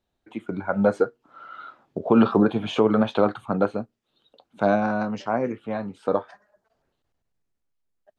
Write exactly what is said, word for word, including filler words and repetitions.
في الهندسة، وكل خبرتي في الشغل اللي أنا اشتغلته في هندسة. فمش عارف يعني الصراحة.